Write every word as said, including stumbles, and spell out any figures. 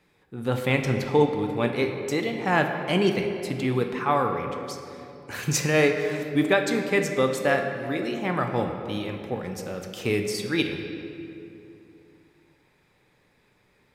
The Phantom Toll Booth when it didn't have anything to do with Power Rangers. Today, we've got two kids' books that really hammer home the importance of kids reading.